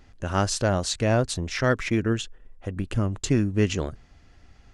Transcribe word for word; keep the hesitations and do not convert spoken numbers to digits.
The hostile scouts and sharpshooters had become too vigilant.